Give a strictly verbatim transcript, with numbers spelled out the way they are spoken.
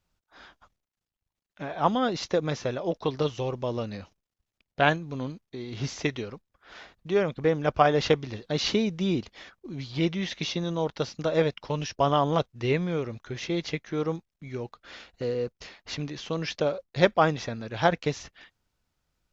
E, ama işte mesela okulda zorbalanıyor. Ben bunun e, hissediyorum. Diyorum ki benimle paylaşabilir. Ay şey değil. yedi yüz kişinin ortasında evet konuş bana anlat demiyorum. Köşeye çekiyorum. Yok. E, Şimdi sonuçta hep aynı senaryo. Herkes